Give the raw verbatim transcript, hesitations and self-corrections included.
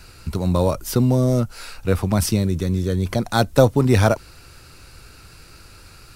untuk membawa semua reformasi yang dijanji-janjikan ataupun diharap